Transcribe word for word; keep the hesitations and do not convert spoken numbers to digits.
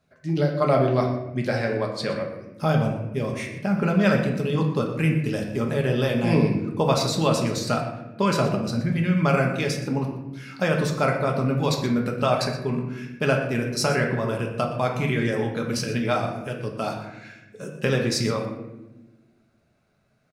niillä kanavilla, mitä he ovat seuranneet. Aivan, joo. Tämä on kyllä mielenkiintoinen juttu, että printtilehti on edelleen näin mm. kovassa suosiossa. Toisaalta mä sen hyvin ymmärränkin, ja sitten mun ajatus karkaa tuonne vuosikymmentä taakse, kun pelättiin, että sarjakuvalehdet tappaa kirjojen lukemisen ja, ja tota, televisio